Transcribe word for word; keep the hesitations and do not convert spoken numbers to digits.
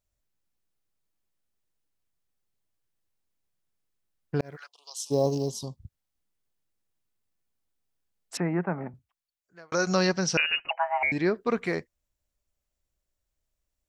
Claro, la privacidad y eso. Sí, yo también. La verdad no había pensado en el vidrio porque